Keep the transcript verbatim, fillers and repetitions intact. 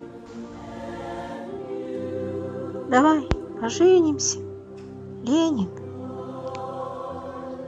Давай поженимся, Ленин.